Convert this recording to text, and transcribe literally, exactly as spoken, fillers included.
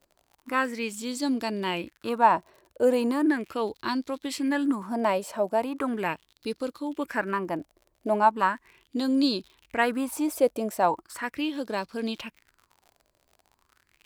गाज्रि जि जोम गाननाय एबा ओरैनो नोंखौ आनप्रफेसनेल नुहोनाय सावगारि दंब्ला बेफोरखौ बोखारनांगोन, नङाब्ला नोंनि प्राइभेसि सेटिंसआव साख्रि होग्राफोरनि थाखाय